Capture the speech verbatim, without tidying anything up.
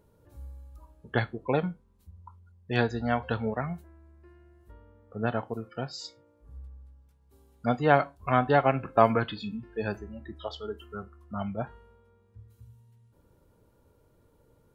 Udah aku klaim, T H C nya udah ngurang. Bentar aku refresh. Nanti nanti akan bertambah di sini, T H C nya di Trust Wallet juga nambah.